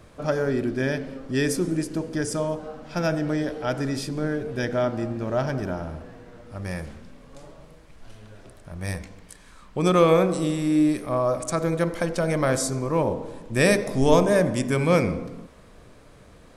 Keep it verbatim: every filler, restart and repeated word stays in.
하여 이르되 예수 그리스도께서 하나님의 아들이심을 내가 믿노라 하니라. 아멘. 아멘. 오늘은 이 어, 사도행전 팔 장의 말씀으로 내 구원의 믿음은